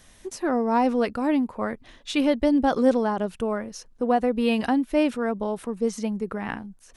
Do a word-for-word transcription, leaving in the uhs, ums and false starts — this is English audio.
Since her arrival at Gardencourt, she had been but little out of doors, the weather being unfavorable for visiting the grounds.